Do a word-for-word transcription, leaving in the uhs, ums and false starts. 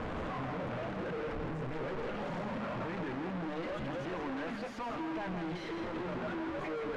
Rue de Lumière, zéro neuf, cent Tammy.